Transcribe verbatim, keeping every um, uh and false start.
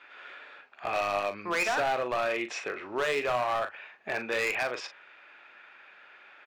um, satellites, there's radar, and they have a